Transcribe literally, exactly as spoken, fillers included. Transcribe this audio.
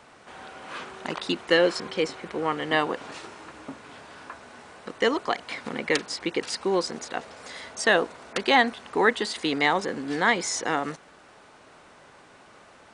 I keep those in case people want to know what what they look like when I go to speak at schools and stuff. So again, gorgeous females and nice um,